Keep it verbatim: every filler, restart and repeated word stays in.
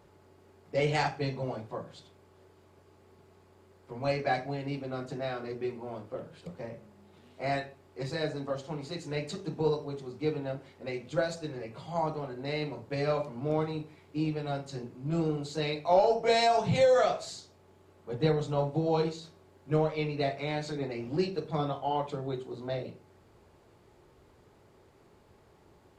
They have been going first. From way back when, even unto now, they've been going first, okay? And it says in verse twenty-six, and they took the bullock which was given them, and they dressed it, and they called on the name of Baal from morning even unto noon, saying, O Baal, hear us. But there was no voice, nor any that answered, and they leaped upon the altar which was made.